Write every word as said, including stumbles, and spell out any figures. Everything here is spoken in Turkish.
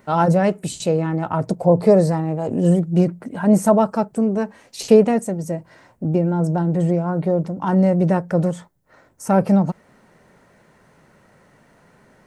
Acayip bir şey yani, artık korkuyoruz yani. Bir, hani sabah kalktığında şey derse bize bir naz, ben bir rüya gördüm. Anne bir dakika dur, sakin ol.